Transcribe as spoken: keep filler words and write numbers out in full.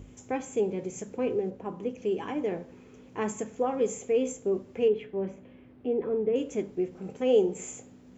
expressing their disappointment publicly either, as the florist's Facebook page was inundated with complaints.